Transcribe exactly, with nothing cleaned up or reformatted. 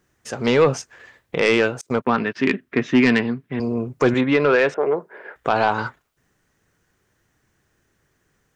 mis amigos, ellos me puedan decir que siguen en, en, pues viviendo de eso, ¿no? Para